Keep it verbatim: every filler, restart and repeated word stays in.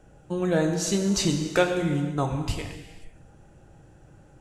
工人辛勤耕耘农田。